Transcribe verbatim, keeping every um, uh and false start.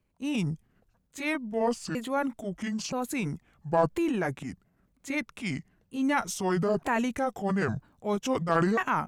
ᱤᱧ ᱪᱮᱯᱷᱵᱚᱥᱥ ᱥᱠᱤᱡᱣᱟᱱ cooking sauce ᱤᱧ ᱵᱟᱹᱛᱤᱞ ᱞᱟᱹᱜᱤᱫ, ᱪᱮᱫ ᱠᱤ ᱤᱧᱟᱜ ᱥᱚᱭᱫᱟ ᱛᱟᱹᱞᱤᱠᱟ ᱠᱷᱚᱱᱮᱢ ᱚᱪᱚᱜ ᱫᱟᱲᱮᱭᱟᱜᱼᱟ ?